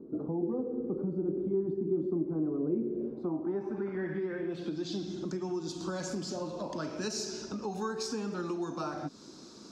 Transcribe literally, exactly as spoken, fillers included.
cobra because it appears to give some kind of relief. So basically you're here in this position and people will just press themselves up like this and overextend their lower back.